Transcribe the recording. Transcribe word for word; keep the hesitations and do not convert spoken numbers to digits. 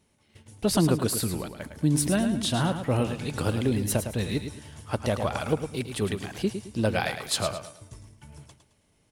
प्रसङ्गको सुरुवात क्विन्सल्यान्ड जहाँ प्रहरीले घरेलु हिंसा प्रेरित हत्याको आरोप एक जोडीमाथि लगाएको छ।